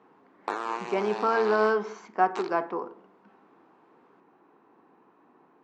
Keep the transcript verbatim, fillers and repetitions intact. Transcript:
Jennifer loves Getuk Getuk.